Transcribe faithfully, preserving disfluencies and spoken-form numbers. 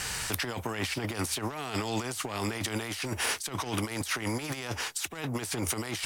military operation against Iran. All this while NATO nation, so-called mainstream media, spread misinformation